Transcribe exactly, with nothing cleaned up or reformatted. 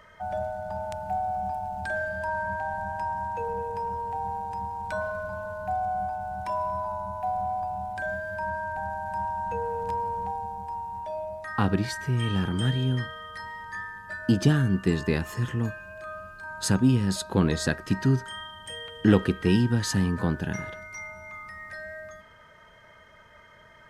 Abriste el armario y ya antes de hacerlo sabías con exactitud lo que te ibas a encontrar.